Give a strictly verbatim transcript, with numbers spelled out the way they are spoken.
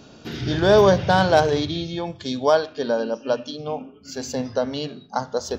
Y luego están las de iridium, que igual que la de la platino, sesenta mil hasta setenta